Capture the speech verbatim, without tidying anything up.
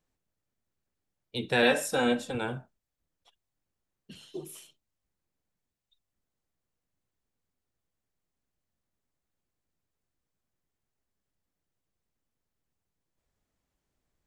Interessante, né?